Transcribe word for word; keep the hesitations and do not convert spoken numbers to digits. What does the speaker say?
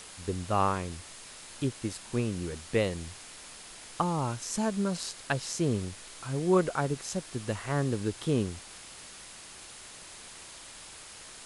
been thine, if this queen you had been. Ah, sad must I sing, I would I'd accepted the hand of the king.